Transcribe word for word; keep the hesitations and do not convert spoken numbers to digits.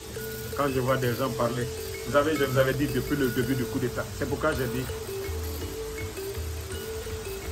Quand je vois des gens parler, vous savez, je vous avais dit depuis le début du coup d'État. C'est pourquoi j'ai dit